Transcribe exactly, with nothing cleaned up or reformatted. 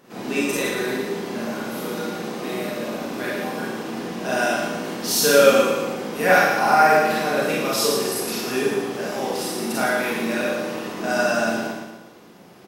lead taker uh, for the band uh, Red Woman. Uh, so yeah, I kind of think myself as the glue that holds the entire band together. Uh,